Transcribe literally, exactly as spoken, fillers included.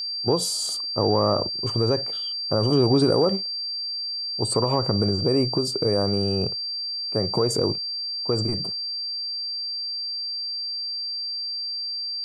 بص، هو مش متذكر، انا ما شفتش غير الجزء الاول. والصراحه كان بالنسبه لي جزء يعني كان كويس قوي، كويس جدا.